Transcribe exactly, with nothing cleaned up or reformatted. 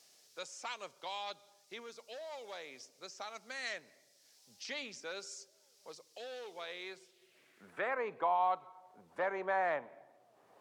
the Son of God, he was always the Son of Man. Jesus was always very God, very man.